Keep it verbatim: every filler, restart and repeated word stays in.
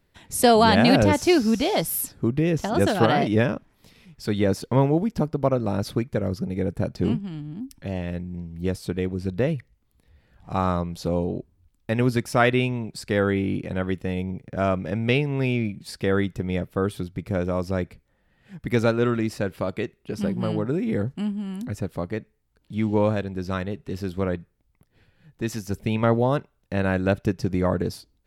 So, uh, yes. new tattoo, who dis? Who dis? Tell us That's about right, it. yeah. So, yes, I mean, well, we talked about it last week that I was going to get a tattoo. Mm-hmm. And yesterday was a day. Um, so, and it was exciting, scary, and everything. Um, and mainly scary to me at first was because I was like, because I literally said, fuck it, just like mm-hmm. my word of the year. Mm-hmm. I said, fuck it. You go ahead and design it. This is what I, this is the theme I want. And I left it to the artist.